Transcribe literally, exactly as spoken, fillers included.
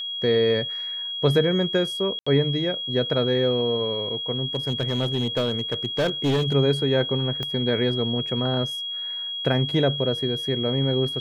Este, posteriormente a eso, hoy en día ya tradeo con un porcentaje más limitado de mi capital y dentro de eso ya con una gestión de riesgo mucho más tranquila, por así decirlo. A mí me gusta